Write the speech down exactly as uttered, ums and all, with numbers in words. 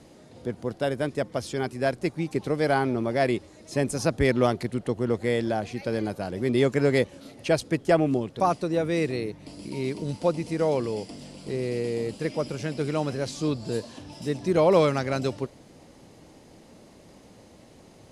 per portare tanti appassionati d'arte qui che troveranno magari senza saperlo anche tutto quello che è la città del Natale. Quindi io credo che ci aspettiamo molto. Il fatto di avere eh, un po' di Tirolo, eh, trecento quattrocento chilometri a sud del Tirolo, è una grande opportunità.